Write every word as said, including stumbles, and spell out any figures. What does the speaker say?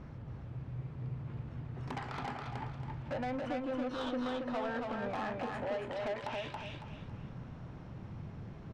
And I'm taking this shimmery color from the back, it's light touch.